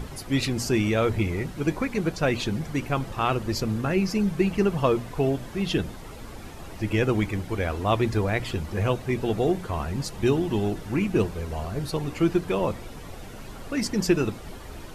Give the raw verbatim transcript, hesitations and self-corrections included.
It's Vision C E O here with a quick invitation to become part of this amazing beacon of hope called Vision. Together we can put our love into action to help people of all kinds build or rebuild their lives on the truth of God. Please consider the